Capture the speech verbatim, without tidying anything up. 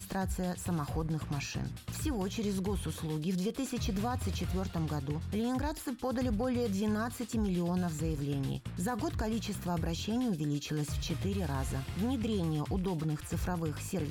регистрация самоходных машин. Всего через госуслуги в две тысячи двадцать четвёртом году ленинградцы подали более двенадцати миллионов заявлений. За год количество обращений увеличилось в четыре раза. Внедрение удобных цифровых сервисов